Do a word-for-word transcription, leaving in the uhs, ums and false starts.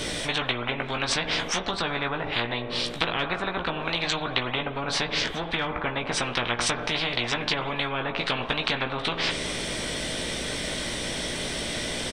में जो dividend bonus है वो कुछ अवेलेबल है नहीं। पर आगे चलकर कंपनी की जो डिविडेंड बोनस है वो पे आउट करने की क्षमता रख सकती है। रीज़न क्या होने वाला है कि कंपनी के अंदर दोस्तों